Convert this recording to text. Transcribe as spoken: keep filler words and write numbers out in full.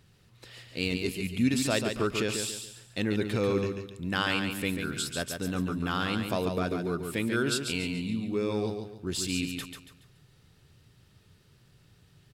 And if you do decide to purchase, enter the code nine fingers. That's the number nine followed by the word fingers, and you will receive